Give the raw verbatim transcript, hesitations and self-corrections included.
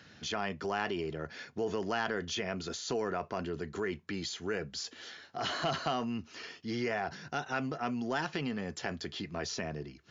giant gladiator, while the latter jams a sword up under the great beast's ribs. Um, yeah, I- I'm I'm laughing in an attempt to keep my sanity.